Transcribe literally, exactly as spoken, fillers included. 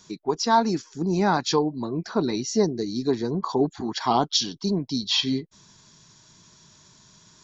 美国加利福尼亚州蒙特雷县的一个人口普查指定地区。